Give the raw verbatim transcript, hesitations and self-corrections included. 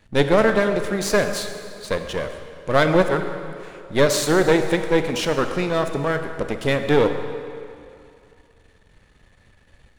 They've got her down to three cents, said Jeff, but I'm with her. Yes, sir, they think they can shove her clean off the market, but they can't do it.